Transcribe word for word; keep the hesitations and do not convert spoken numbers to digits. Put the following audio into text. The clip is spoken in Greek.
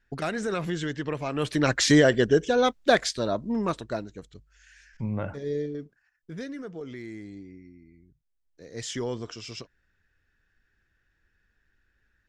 που κανείς δεν αμφισβητεί γιατί προφανώς την αξία και τέτοια, αλλά εντάξει τώρα, μην μας το κάνεις κι αυτό. Ναι. Ε, δεν είμαι πολύ αισιόδοξος όσο...